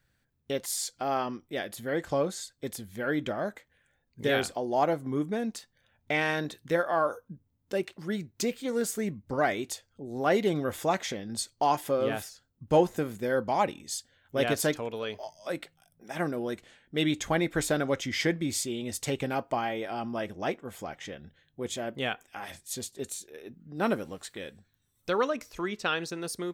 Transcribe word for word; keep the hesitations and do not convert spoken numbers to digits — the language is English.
It's um yeah, it's very close. It's very dark. There's yeah. a lot of movement, and there are like ridiculously bright lighting reflections off of yes. both of their bodies. Like yes, it's like totally like I don't know, like maybe twenty percent of what you should be seeing is taken up by um like light reflection, which I yeah, I, it's just it's none of it looks good. There were like three times in this movie